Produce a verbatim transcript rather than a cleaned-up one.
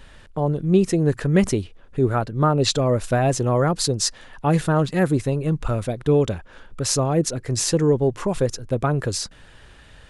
On meeting the committee, who had managed our affairs in our absence, I found everything in perfect order, besides a considerable profit at the bankers.